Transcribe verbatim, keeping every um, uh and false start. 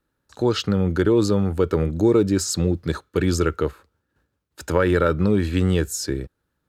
роскошным грезам в этом городе смутных призраков, в твоей родной Венеции,